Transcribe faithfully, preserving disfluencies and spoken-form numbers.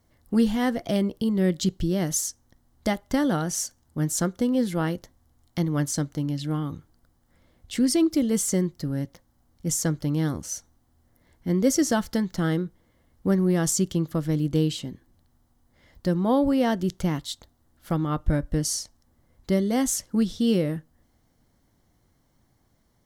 We have an inner G P S that tells us when something is right and when something is wrong. Choosing to listen to it is something else. And this is often time when we are seeking for validation. The more we are detached from our purpose, the less we hear